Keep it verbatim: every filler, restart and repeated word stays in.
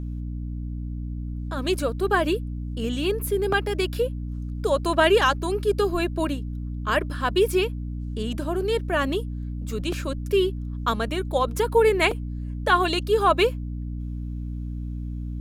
আমি যতবারই "এলিয়েন" সিনেমাটা দেখি ততবারই আতঙ্কিত হয়ে পড়ি আর ভাবি যে এই ধরনের প্রাণী যদি সত্যিই আমাদের কব্জা করে নেয় তাহলে কী হবে।